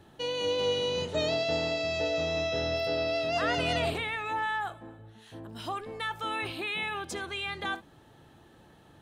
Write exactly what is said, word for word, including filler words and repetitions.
I need a hero. I'm holding out for a hero till the end of